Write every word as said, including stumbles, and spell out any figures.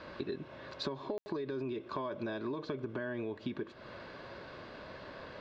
So hopefully it doesn't get caught in that. It looks like the bearing will keep it.